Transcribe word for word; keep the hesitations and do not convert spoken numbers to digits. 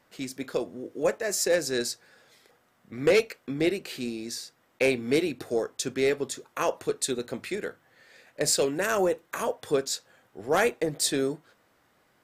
keys, because what that says is make MIDI keys a MIDI port to be able to output to the computer. And so now it outputs right into